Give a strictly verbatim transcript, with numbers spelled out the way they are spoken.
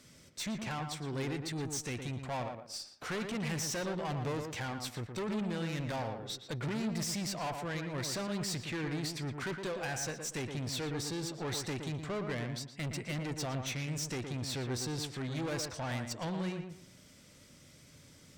two counts related to its staking products. Kraken has settled on both counts for thirty million dollars, agreeing to cease offering or selling securities through crypto asset staking services or staking programs, and to end its on-chain staking services for U S clients only.